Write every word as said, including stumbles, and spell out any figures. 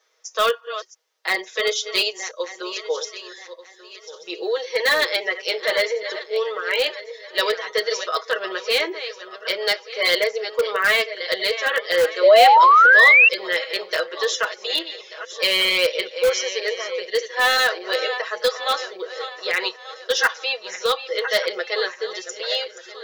start and finish dates of those courses. بيقول هنا انك انت لازم تكون معاك لو انت هتدرس في اكتر من مكان، انك لازم يكون معاك ليتر جواب او خطاب ان انت بتشرح فيه الكورسز اللي انت هتدرسها وامتى هتخلص، يعني تشرح فيه بالظبط انت المكان اللي هتدرس فيه